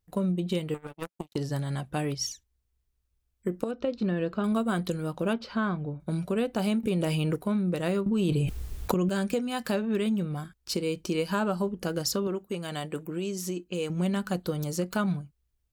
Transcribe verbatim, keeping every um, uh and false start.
omu bigyendererwa by'okwikirizana na Paris. Ripoota egi neyoreka ngu abantu nibakora kihango omu kureetaho empindahinduka omu mibeera y'obwire kuruga nk'emyaka bibiri enyuma kireetiire haabaho obutagasi oburikwingana degrees emwe n'akatonyeze kamwe